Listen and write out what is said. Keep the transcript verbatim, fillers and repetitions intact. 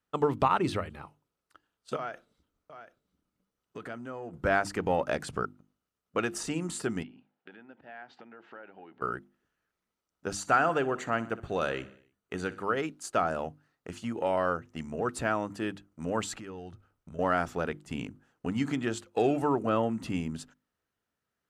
number of bodies right now. So I, I look, I'm no basketball expert, but it seems to me that in the past under Fred Hoiberg, the style they were trying to play is a great style if you are the more talented, more skilled, more athletic team. When you can just overwhelm teams